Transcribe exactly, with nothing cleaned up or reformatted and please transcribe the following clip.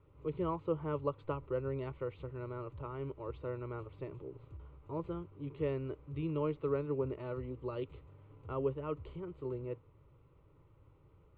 We can also have Lux stop rendering after a certain amount of time or a certain amount of samples. Also, you can denoise the render whenever you'd like uh, without canceling it.